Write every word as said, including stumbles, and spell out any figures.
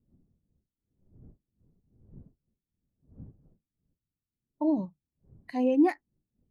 Oh, kayaknya